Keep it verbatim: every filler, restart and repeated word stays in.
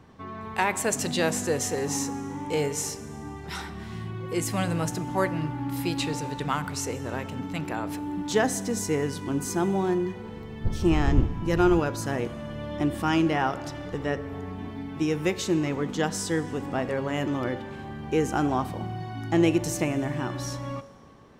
Access to justice is, is, is one of the most important features of a democracy that I can think of. Justice is when someone can get on a website and find out that the eviction they were just served with by their landlord is unlawful, and they get to stay in their house.